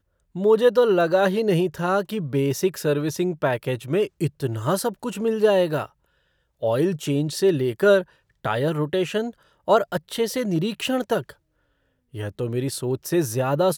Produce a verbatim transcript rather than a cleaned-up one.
मुझे तो लगा ही नहीं था कि बेसिक सर्विसिंग पैकेज में इतना सब कुछ मिल जाएगा। ऑइल चेंज से लेकर टायर रोटेशन और अच्छे से निरीक्षण तक, यह तो मेरी सोच से ज़्यादा